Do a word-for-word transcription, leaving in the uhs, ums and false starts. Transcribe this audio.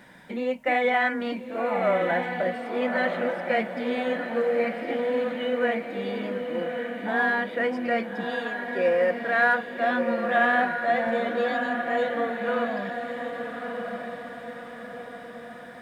Великая Микола, спаси нашу скотинку, всю животинку, нашей скотинке, травка, муравка, зелененькой лужок.